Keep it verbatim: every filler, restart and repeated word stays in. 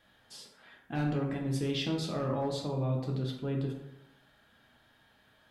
And organizations are also allowed to display the